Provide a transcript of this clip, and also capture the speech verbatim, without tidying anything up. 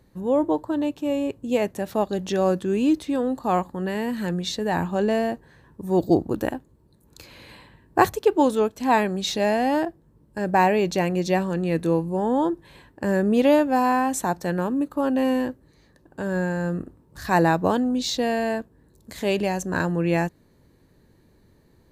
تصور بکنه که یه اتفاق جادویی توی اون کارخونه همیشه در حال وقوع بوده. وقتی که بزرگتر میشه برای جنگ جهانی دوم میره و ثبت نام میکنه، خلبان میشه، خیلی از مأموریت